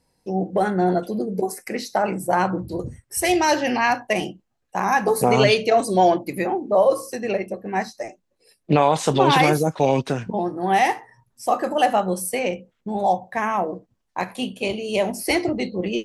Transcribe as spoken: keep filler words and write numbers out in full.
o banana, tudo doce cristalizado, tudo. Você imaginar, tem, tá? Doce de Ah, leite é uns montes, viu? Doce de leite é o que mais tem. nossa, bom demais Mas, da conta. bom, não é? Só que eu vou levar você num local aqui que ele é um centro de turismo